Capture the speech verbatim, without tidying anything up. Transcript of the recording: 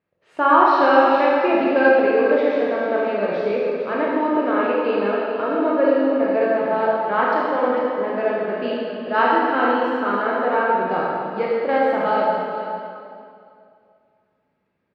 सा.श.षष्ट्यधिक त्रयोदशशतं तमे वर्षे अनतोत नायकेन अंगमगलूरु नगरतः राचकोंड नगरं प्रति राजधानी स्थानान्तरा कृता, यत्र सः